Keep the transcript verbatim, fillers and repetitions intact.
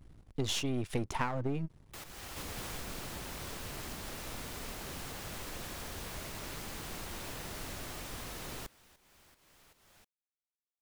Is she fatality?